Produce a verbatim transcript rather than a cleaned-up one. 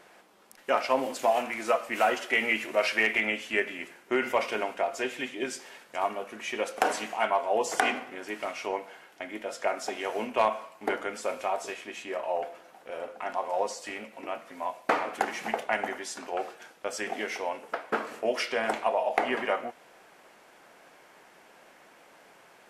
Ja, schauen wir uns mal an, wie gesagt, wie leichtgängig oder schwergängig hier die Höhenverstellung tatsächlich ist. Wir haben natürlich hier das Prinzip einmal rausziehen. Ihr seht dann schon, dann geht das Ganze hier runter und wir können es dann tatsächlich hier auch äh, einmal rausziehen und dann immer natürlich mit einem gewissen Druck, das seht ihr schon, hochstellen, aber auch hier wieder gut.